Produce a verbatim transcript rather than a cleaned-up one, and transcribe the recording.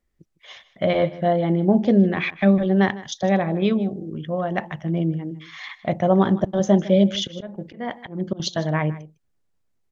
آه، فيعني ممكن احاول ان انا اشتغل عليه، واللي هو لا تمام يعني. آه، طالما انت مثلا فاهم في شغلك وكده، انا ممكن اشتغل عادي.